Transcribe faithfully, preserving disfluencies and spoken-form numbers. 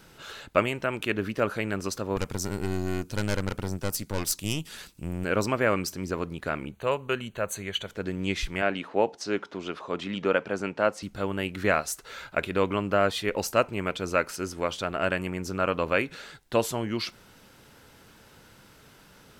Pamiętam, kiedy Vital Heinen zostawał reprezen- trenerem reprezentacji Polski, rozmawiałem z tymi zawodnikami. To byli tacy jeszcze wtedy nieśmiali chłopcy, którzy wchodzili do reprezentacji pełnej gwiazd. A kiedy ogląda się ostatnie mecze Zaksy, zwłaszcza na arenie międzynarodowej, to są już